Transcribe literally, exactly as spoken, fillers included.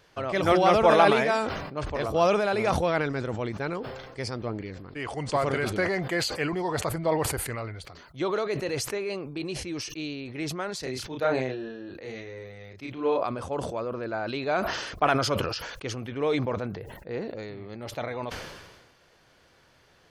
Que el no, jugador, no de la lama, Liga, ¿eh? no el jugador de la Liga juega en el Metropolitano, que es Antoine Griezmann. Y junto a Ter Stegen, que es el único que está haciendo algo excepcional en esta liga. Yo creo que Ter Stegen, Vinicius y Griezmann se disputan el eh, título a mejor jugador de la Liga para nosotros, que es un título importante, ¿eh? Eh, no está reconocido.